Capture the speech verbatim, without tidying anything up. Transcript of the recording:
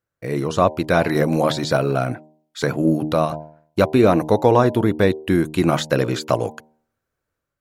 Ei osaa pitää riemua sisällään. Se huutaa, ja pian koko laituri peittyy kinastelevista lok.